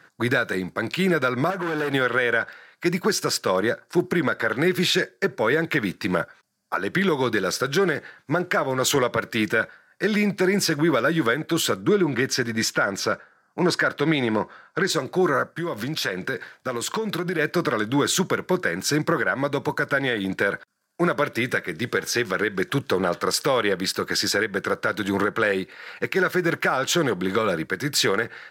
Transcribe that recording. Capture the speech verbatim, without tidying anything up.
guidata in panchina dal mago Elenio Herrera, che di questa storia fu prima carnefice e poi anche vittima. All'epilogo della stagione mancava una sola partita e l'Inter inseguiva la Juventus a due lunghezze di distanza, uno scarto minimo, reso ancora più avvincente dallo scontro diretto tra le due superpotenze in programma dopo Catania-Inter. Una partita che di per sé varrebbe tutta un'altra storia, visto che si sarebbe trattato di un replay e che la Federcalcio, ne obbligò la ripetizione,